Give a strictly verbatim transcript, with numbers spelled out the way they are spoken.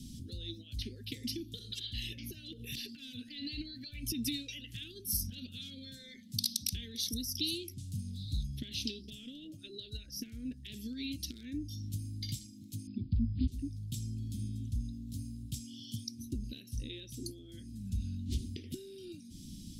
really want to or care to. So, um, and then we're going to do an ounce of our Irish whiskey. Fresh new bottle. I love that sound every time. It's the best A S M R.